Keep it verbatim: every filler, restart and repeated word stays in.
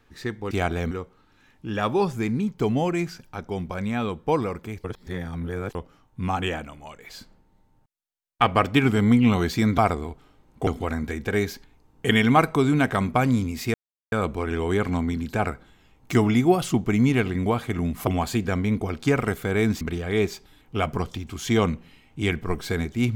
La voz de Nito Mores, acompañado por la orquesta de Mariano Mores. A partir de mil novecientos cuarenta y tres, en el marco de una campaña iniciada por el gobierno militar que obligó a suprimir el lenguaje lunfardo, como así también cualquier referencia a la embriaguez, la prostitución y el proxenetismo,